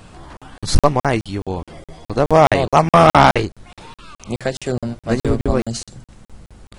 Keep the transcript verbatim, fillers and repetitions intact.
Сломай его. Ну давай, ломай! Не хочу ломать его полностью.